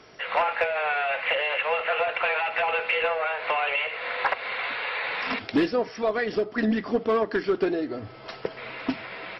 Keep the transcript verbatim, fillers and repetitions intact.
Je crois que ça doit être une affaire de pédo, hein, ils sont arrivés. Les enfoirés, ils ont pris le micro pendant que je le tenais, quoi.